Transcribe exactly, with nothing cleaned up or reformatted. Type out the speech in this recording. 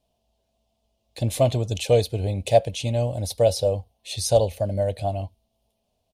Confronted with the choice between cappuccino and espresso, she settled for an Americano.